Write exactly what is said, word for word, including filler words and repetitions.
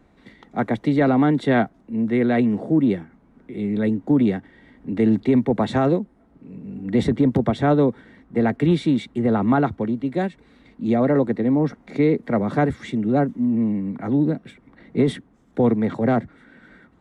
a Castilla-La Mancha de la injuria, eh, la incuria del tiempo pasado, de ese tiempo pasado, de la crisis y de las malas políticas, y ahora lo que tenemos que trabajar, sin dudar a dudas, es por mejorar,